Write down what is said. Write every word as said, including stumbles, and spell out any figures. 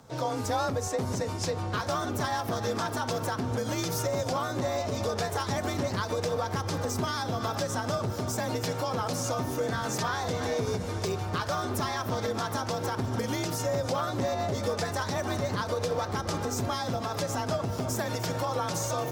Come tell me, sit, sit, sit. I don't tire for the matter, but I believe, say, one day it go better. Every day I go to work, I put a smile on my face. I know, send if you call, I'm suffering and smiling. Eh, eh. I don't tire for the matter, but I believe, say, one day it go better. Every day I go to work, I put a smile on my face. I know, send if you call, I'm suffering.